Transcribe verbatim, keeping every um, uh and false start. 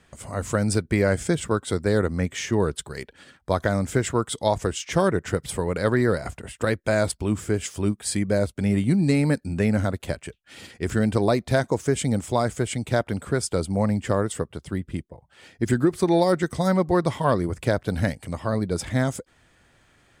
Our friends at B I Fishworks are there to make sure it's great. Block Island Fishworks offers charter trips for whatever you're after. Striped bass, bluefish, fluke, sea bass, bonita, you name it, and they know how to catch it. If you're into light tackle fishing and fly fishing, Captain Chris does morning charters for up to three people. If your group's a little larger, climb aboard the Harley with Captain Hank, and the Harley does half